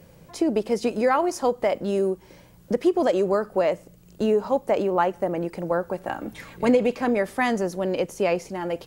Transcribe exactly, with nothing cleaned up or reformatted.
Too, because you, you're always hope that you, the people that you work with, you hope that you like them and you can work with them. When they become your friends is when it's the icing on the cake.